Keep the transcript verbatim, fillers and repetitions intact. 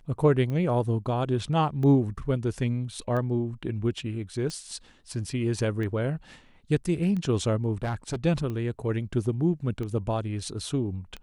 Accordingly, although God is not moved when the things are moved in which he exists, since he is everywhere, yet the angels are moved accidentally according to the movement of the bodies assumed.